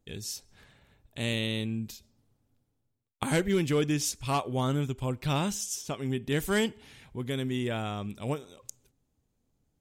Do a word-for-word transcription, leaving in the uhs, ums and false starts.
is. And I hope you enjoyed this part one of the podcast, something a bit different. We're going to be, um, I want,